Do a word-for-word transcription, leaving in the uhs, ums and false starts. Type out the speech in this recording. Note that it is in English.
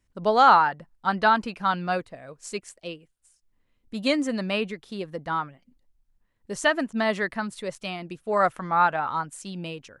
The Ballade, Andante con moto, sixth eighths, begins in the major key of the dominant. The seventh measure comes to a stand before a fermata on C major.